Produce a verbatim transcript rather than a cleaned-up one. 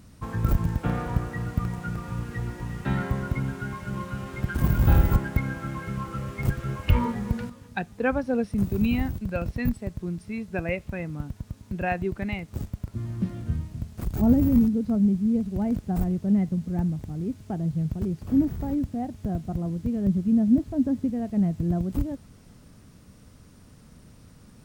Et trobes a la sintonia del cent set punt sis de la F M, Ràdio Canet. Hola i benvinguts als migdies guais de Ràdio Canet, un programa feliç per a gent feliç. Un espai ofert per la botiga de joguines més fantàstica de Canet, la botiga...